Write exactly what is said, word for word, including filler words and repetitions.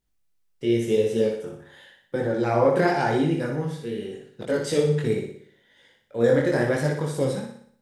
Sí, sí, es cierto. Bueno, la otra ahí, digamos, eh, la otra opción que obviamente también va a ser costosa,